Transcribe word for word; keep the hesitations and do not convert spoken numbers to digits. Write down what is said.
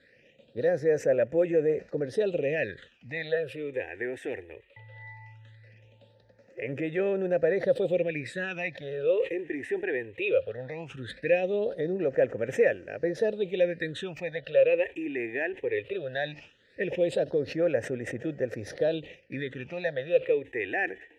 gracias al apoyo de Comercial Real de la ciudad de Osorno. En Quellón, una pareja fue formalizada y quedó en prisión preventiva por un robo frustrado en un local comercial. A pesar de que la detención fue declarada ilegal por el tribunal, el juez acogió la solicitud del fiscal y decretó la medida cautelar